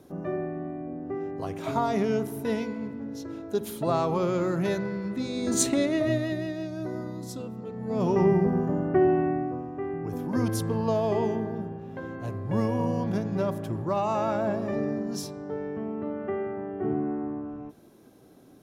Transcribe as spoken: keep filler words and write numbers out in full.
like higher things that flower in these hills of Monroe, with roots below and room enough to rise.